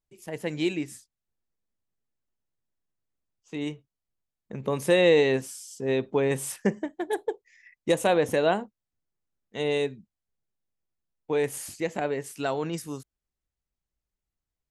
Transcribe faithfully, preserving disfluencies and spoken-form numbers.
es en Gillis. Sí. Entonces, eh, pues, ya sabes, ¿se da? Eh, pues, ya sabes, la uni sus